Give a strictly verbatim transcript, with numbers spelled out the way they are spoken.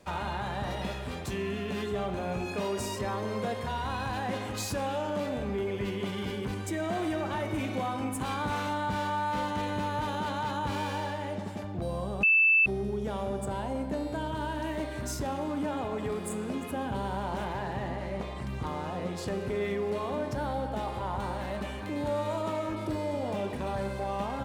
只要能够想得开，生命里就有爱的光彩。我不要再等待，逍遥又自在，爱神给我找到爱，我多开怀。